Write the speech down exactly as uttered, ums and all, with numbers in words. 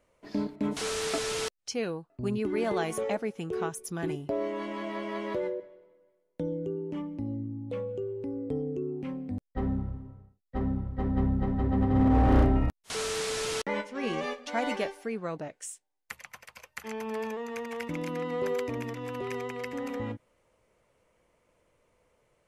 two. When you realize everything costs money. three. Try to get free Robux.